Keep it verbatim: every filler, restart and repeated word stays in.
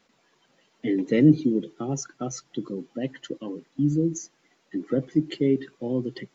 And then he would ask us to go back to our easels and replicate all the techniques.